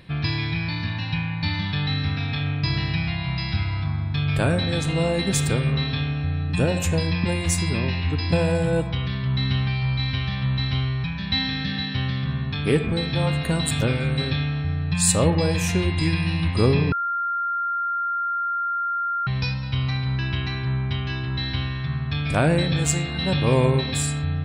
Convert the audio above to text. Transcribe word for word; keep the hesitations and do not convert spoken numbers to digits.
Time is like a stone that shines places on the path. It will not come back, so why should you go? Time is in a box